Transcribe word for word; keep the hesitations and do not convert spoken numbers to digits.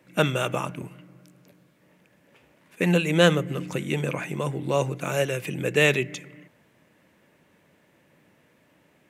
أما بعد، فإن الإمام ابن القيم رحمه الله تعالى في المدارج